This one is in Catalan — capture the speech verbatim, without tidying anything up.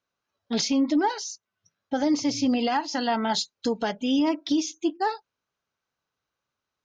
Els símptomes poden ser similars a la mastopatia quística.